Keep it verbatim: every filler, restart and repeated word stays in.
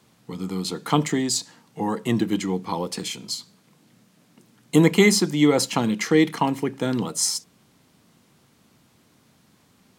whether those are countries or individual politicians. In the case of the U S China trade conflict, then, let's